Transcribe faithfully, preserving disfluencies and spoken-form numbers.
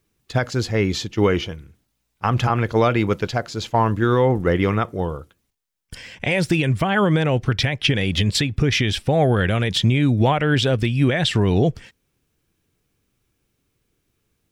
Texas haze situation. I'm Tom Nicoletti with the Texas Farm Bureau Radio Network. As the Environmental Protection Agency pushes forward on its new Waters of the U S rule,